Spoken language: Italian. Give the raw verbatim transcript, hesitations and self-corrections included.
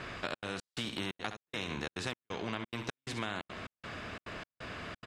eh, si attende, ad esempio un ambientalismo